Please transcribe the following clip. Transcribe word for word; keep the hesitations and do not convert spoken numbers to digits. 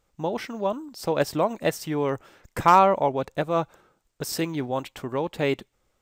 motion one. So as long as your car or whatever thing you want to rotate